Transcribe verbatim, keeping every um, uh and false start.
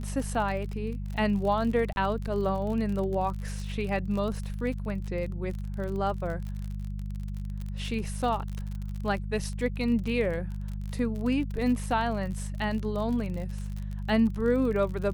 society and wandered out alone in the walks she had most frequented with her lover. She sought, like the stricken deer, to weep in silence and loneliness, and brood over the